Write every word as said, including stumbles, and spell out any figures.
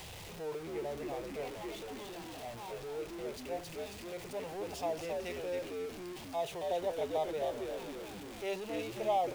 ਹੋਰ ਵੀ ਜਿਹੜਾ ਬਣਾ ਕੇ ਅਤੇ ਹੋਰ ਇੱਕ ਤੁਹਾਨੂੰ ਹੋਰ ਦਿਖਾ ਦੇ ਇੱਥੇ ਇੱਕ ਆਹ ਛੋਟਾ ਜਿਹਾ ਪੱਤਾ ਪਿਆ, ਇਸ ਨੂੰ ਹੀ ਘਰਾੜ